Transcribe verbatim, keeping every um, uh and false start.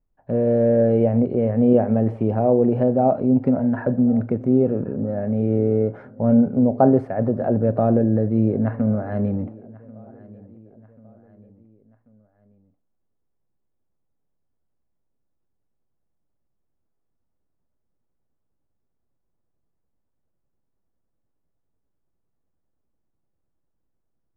آه، يعني يعني يعمل فيها، ولهذا يمكن أن نحد من الكثير يعني، ونقلص عدد البطالة الذي نحن نعاني منه.